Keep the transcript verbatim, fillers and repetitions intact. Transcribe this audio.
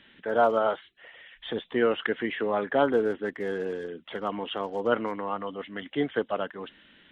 reiteradas xestións que fixo o alcalde desde que chegamos ao goberno no ano dos mil quince para que os